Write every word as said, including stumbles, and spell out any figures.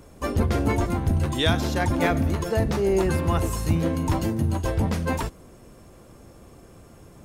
E achar que a vida é mesmo assim.